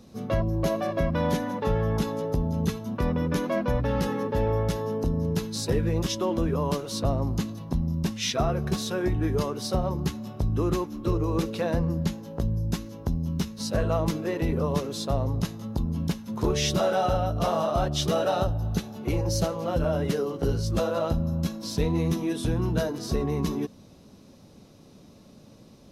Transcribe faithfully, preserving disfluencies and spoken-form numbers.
Sevinç doluyorsam, şarkı söylüyorsam, durup dururken selam veriyorsam, kuşlara, ağaçlara, insanlara, yıldızlara, senin yüzünden, senin yüzünden